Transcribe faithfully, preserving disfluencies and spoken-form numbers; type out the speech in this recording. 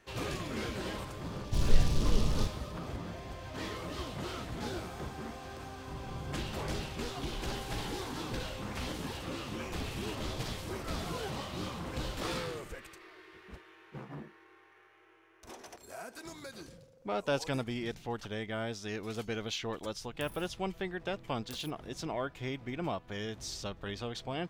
But that's gonna be it for today, guys. It was a bit of a short Let's Look At, but it's One Finger Death Punch. It's an, it's an arcade beat 'em up. It's uh, pretty self-explanatory.